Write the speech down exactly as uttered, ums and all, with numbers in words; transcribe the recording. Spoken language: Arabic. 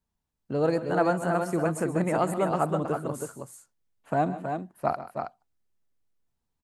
لدرجه ان انا بنسى نفسي وبنسى الدنيا اصلا لحد ما تخلص. فاهم؟ فاهم ف... ف...